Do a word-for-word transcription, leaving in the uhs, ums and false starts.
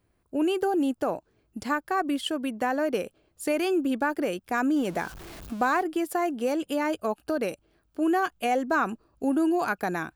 ᱩᱱᱤ ᱫᱚ ᱱᱤᱛᱚᱜ ᱰᱷᱟᱠᱟ ᱵᱤᱥᱥᱚᱵᱤᱫᱽᱫᱟᱞᱚᱭ ᱨᱮ ᱥᱮᱨᱮᱧ ᱵᱤᱵᱷᱟᱜᱽ ᱨᱮᱭ ᱠᱟᱹᱢᱤ ᱮᱫᱟ ᱾ ᱵᱟᱨ ᱜᱮᱥᱟᱭ ᱜᱮᱞ ᱮᱭᱟᱭ ᱚᱠᱛᱚ ᱨᱮ ᱯᱩᱱᱟᱜ ᱮᱞᱵᱟᱢ ᱩᱰᱩᱠᱚᱜ ᱟᱠᱟᱱᱟ ᱾